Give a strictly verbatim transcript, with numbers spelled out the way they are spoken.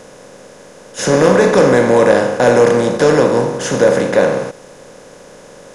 Su nombre conmemora al ornitólogo sudafricano.